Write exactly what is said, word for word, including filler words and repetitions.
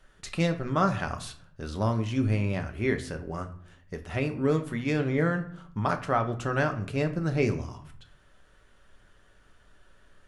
"To camp in my house, as long as you hang out here," said one. "If there ain't room for you and yourn, my tribe will turn out and camp in the hayloft."